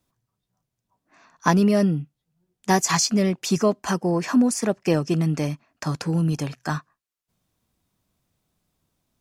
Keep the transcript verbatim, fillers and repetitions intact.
아니면 나 자신을 비겁하고 혐오스럽게 여기는데 더 도움이 될까?